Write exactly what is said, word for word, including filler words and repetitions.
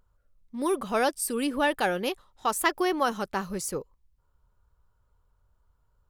মোৰ ঘৰত চুৰি হোৱাৰ কাৰণে সঁচাকৈয়ে মই হতাশ হৈছোঁ।